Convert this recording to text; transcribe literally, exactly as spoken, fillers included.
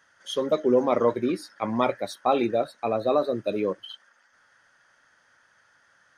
Són de color marró gris amb marques pàl·lides a les ales anteriors.